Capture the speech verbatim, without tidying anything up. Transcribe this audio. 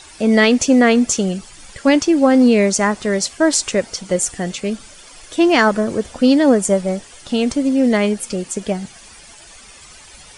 In nineteen nineteen, twenty-one years after his first trip to this country, King Albert with Queen Elizabeth came to the United States again.